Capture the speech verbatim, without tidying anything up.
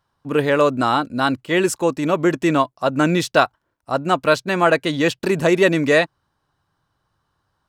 ಇನ್ನೊಬ್ರು ಹೇಳೋದ್ನ ನಾನ್ ಕೇಳಿಸ್ಕೊತೀನೋ ಬಿಡ್ತೀನೋ ಅದ್ ನನ್ನಿಷ್ಟ, ಅದ್ನ ಪ್ರಶ್ನೆ ಮಾಡಕ್ಕೆ ಎಷ್ಟ್ರೀ ಧೈರ್ಯ ನಿಮ್ಗೆ?!